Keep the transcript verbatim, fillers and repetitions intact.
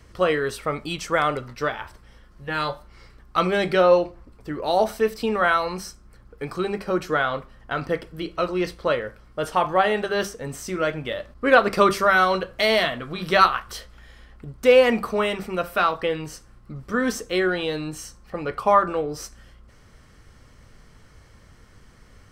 players from each round of the draft. Now, I'm going to go through all fifteen rounds, including the coach round, and pick the ugliest player. Let's hop right into this and see what I can get. We got the coach round, and we got Dan Quinn from the Falcons, Bruce Arians from the Cardinals,